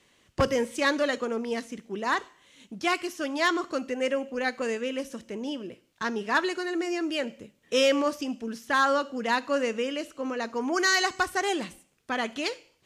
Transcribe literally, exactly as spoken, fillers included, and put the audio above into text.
potenciando la economía circular, ya que soñamos con tener un Curacao de Vélez sostenible, amigable con el medio ambiente. Hemos impulsado a Curacao de Vélez como la comuna de las pasarelas. ¿Para qué?